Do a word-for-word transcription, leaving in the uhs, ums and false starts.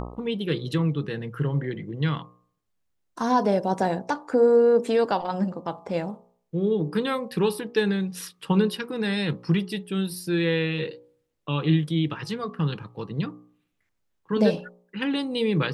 코미디가 이 정도 되는 그런 비율이군요. 아, 네, 맞아요. 딱 그 비유가 맞는 것 같아요. 오, 그냥 들었을 때는 저는 최근에 브리짓 존스의 어, 일기 마지막 편을 봤거든요. 그런데 네. 헬렌님이